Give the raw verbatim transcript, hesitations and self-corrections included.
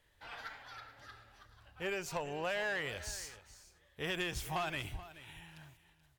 It is hilarious. It is funny.